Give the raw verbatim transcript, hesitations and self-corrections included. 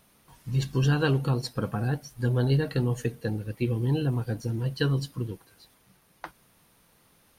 Disposar de locals preparats de manera que no afecten negativament l'emmagatzematge dels productes.